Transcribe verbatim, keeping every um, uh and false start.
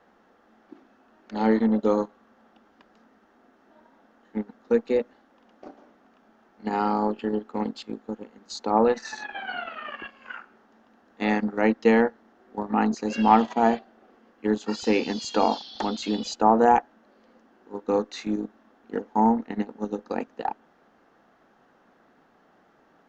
Now you're going to go, you're going to click it. Now you're going to go to install it. And right there, where mine says modify, yours will say install. Once you install that, we'll go to your home and it will look like that.